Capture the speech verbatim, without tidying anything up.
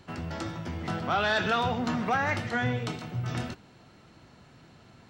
By that long black train